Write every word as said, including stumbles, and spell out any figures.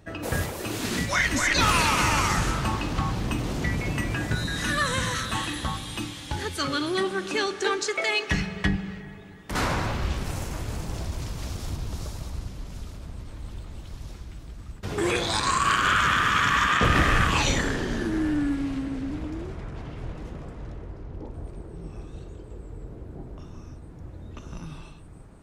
That's a little overkill, don't you think?